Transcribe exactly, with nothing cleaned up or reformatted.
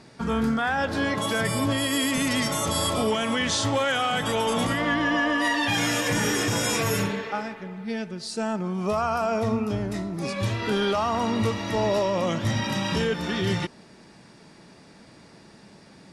The magic technique, when we sway I grow weak. I can hear the sound of violins long before it begins.